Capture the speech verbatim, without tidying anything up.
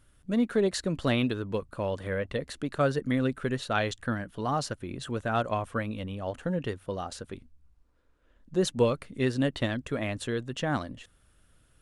Many critics complained of the book called Heretics because it merely criticized current philosophies without offering any alternative philosophy. This book is an attempt to answer the challenge.